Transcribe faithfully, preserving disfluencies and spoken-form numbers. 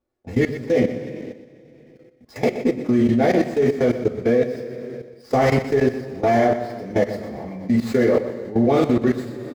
And here's the thing. Technically, the United States has the best scientists, labs in Mexico. I'm going to be straight up. We're one of the richest